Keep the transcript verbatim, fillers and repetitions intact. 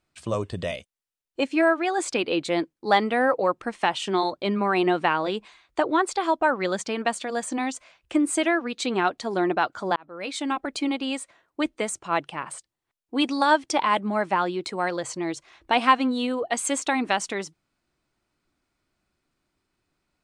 flow today. If you're a real estate agent, lender, or professional in Moreno Valley that wants to help our real estate investor listeners, consider reaching out to learn about collaboration opportunities with this podcast. We'd love to add more value to our listeners by having you assist our investors